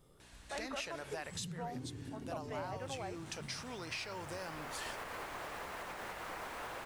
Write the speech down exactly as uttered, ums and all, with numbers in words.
extension of that experience that allowed you to truly show them